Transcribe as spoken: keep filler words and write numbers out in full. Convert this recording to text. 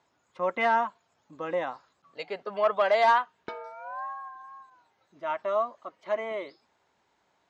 छोटे आ बड़े आ। लेकिन तुम और बड़े आ जाटो अक्षरे